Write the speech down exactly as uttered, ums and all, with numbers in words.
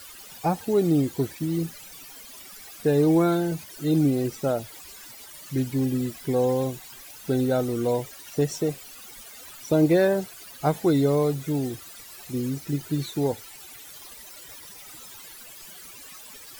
Afweni Kofi Taiwan Emiensa Bijuli Klo Penyalulo Sese Sange Afweyo Ju Li Klikli Suo